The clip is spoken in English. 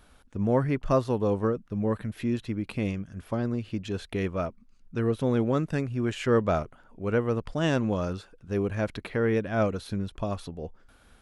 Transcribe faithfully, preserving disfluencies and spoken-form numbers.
The more he puzzled over it, the more confused he became, and finally he just gave up. There was only one thing he was sure about. Whatever the plan was, they would have to carry it out as soon as possible.